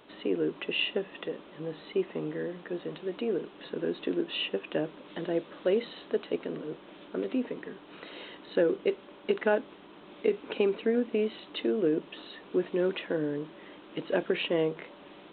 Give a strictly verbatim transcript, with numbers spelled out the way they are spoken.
C loop to shift it, and the C finger goes into the D loop. So those two loops shift up, and I place the taken loop on the D finger. So it it got it came through these two loops with no turn. Its upper shank